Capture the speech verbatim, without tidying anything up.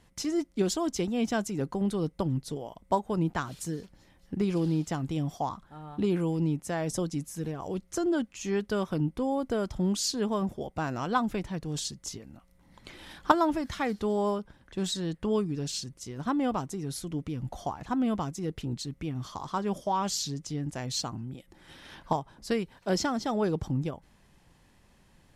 其实有时候检验一下自己的工作的动作，包括你打字，例如你讲电话、啊、例如你在收集资料，我真的觉得很多的同事或伙伴啊，浪费太多时间了，他浪费太多就是多余的时间，他没有把自己的速度变快，他没有把自己的品质变好，他就花时间在上面。好，所以呃，像像我有个朋友，